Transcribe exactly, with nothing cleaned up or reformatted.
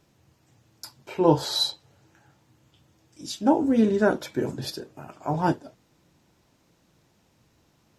Plus, it's not really that, to be honest. I like that.